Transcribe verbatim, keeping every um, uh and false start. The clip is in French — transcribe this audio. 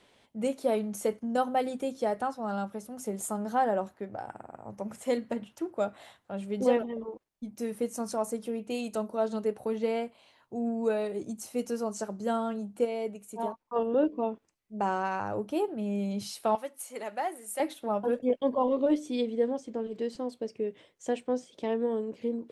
Dès qu'il y a une cette normalité qui est atteinte, on a l'impression que c'est le saint graal alors que, bah, en tant que tel, pas du tout, quoi. Enfin, je veux dire, Ouais, vraiment. il te fait te sentir en sécurité, il t'encourage dans tes projets ou heu, il te fait te sentir bien, il t'aide et cetera. Encore heureux, quoi. Bah, OK, mais ch enfin, en fait, c'est la base et c'est ça que je trouve un peu. Enfin, c'est encore heureux si évidemment c'est dans les deux sens parce que ça je pense c'est carrément un green